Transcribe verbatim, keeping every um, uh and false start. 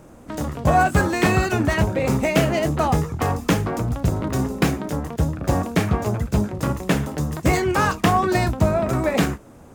Was a little nappy-headed boy.